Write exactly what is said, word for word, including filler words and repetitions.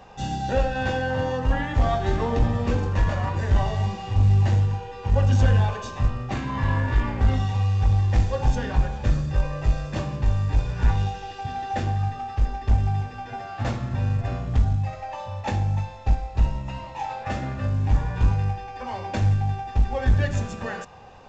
Everybody knows that I'm home. What you say, Alex? What you say, Alex?